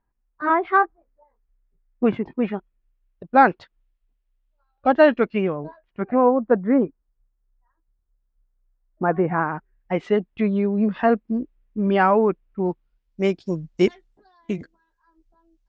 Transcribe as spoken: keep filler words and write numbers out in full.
I have Which is which one? The plant. What are you talking about? Talking about the drink. Madiha, I said to you, you help m- me out to making this. thing.